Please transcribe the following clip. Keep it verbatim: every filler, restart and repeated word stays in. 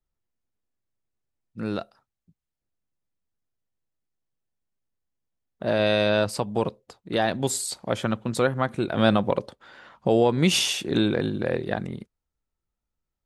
لا. آه سبورت يعني، بص عشان اكون صريح معاك للامانه برضه، هو مش ال ال يعني